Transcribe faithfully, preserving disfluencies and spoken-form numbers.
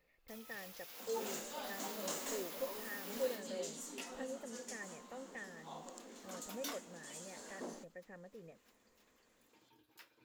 ทั้งการจับกุมการข่มขู่คุกคามผู้ดำรงทั้งนี้กรรมธิการเนี่ยต้องการทำให้กฎหมายเนี่ยการออกเสียงประชามติเนี่ย